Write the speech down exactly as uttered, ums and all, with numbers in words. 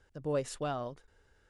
The boy swelled.